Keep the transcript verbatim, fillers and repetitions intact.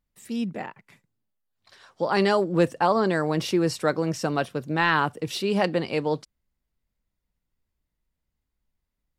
feedback. Well, I know with Eleanor, when she was struggling so much with math, if she had been able to